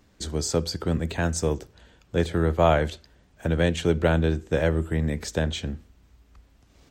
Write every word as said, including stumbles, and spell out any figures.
was subsequently cancelled, later revived, and eventually branded the Evergreen Extension.